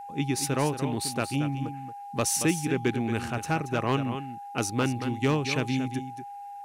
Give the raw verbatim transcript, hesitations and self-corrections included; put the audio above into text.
ای صراط مستقیم و سیر بدون خطر در آن از من جویا شوید